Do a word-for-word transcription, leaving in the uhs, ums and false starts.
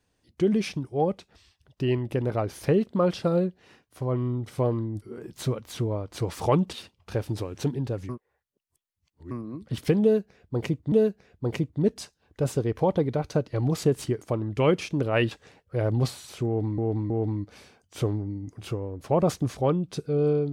idyllischen Ort den Generalfeldmarschall von, von, äh, zur, zur, zur Front treffen soll, zum Interview. Mhm. Ich finde, man kriegt, man kriegt mit, dass der Reporter gedacht hat, er muss jetzt hier von dem Deutschen Reich, er muss zum, um, um, zum, zur vordersten Front äh,